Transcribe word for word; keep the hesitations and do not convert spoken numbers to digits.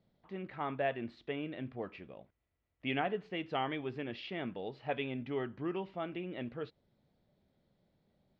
in combat in Spain and Portugal. The United States Army was in a shambles, having endured brutal funding and persecution